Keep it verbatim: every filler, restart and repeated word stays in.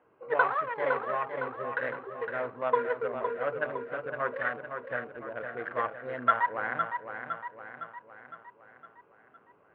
walking this whole thing, and I was loving it so much. I was having such a hard time, hard time to figure out how to stay calm and not laugh.